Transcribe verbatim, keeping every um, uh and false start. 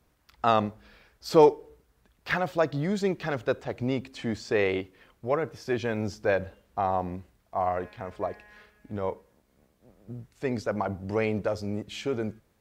Um, so kind of like using kind of the technique to say, what are decisions that um, are kind of like, you know, things that my brain doesn't, shouldn't